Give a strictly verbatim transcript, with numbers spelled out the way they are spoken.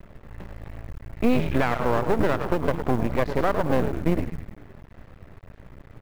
Y la aprobación de las cuentas públicas se va a convertir